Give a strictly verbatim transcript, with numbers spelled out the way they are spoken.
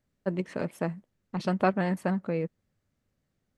اديك سؤال سهل عشان تعرف ان انا انسانة كويسة.